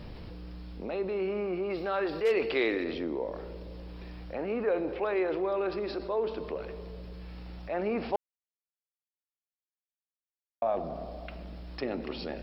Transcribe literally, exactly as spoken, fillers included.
Maybe he, he's not as dedicated as you are. And he doesn't play as well as he's supposed to play. And he falls ten percent.